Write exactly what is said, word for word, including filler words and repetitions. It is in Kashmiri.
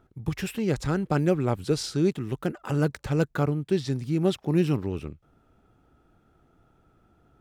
بہٕ چھس نہٕ یژھان پننیو لفظو سۭتۍ لکن الگ تھلگ کرن تہٕ زندگی منٛز کُنُے زوٚن روزُن۔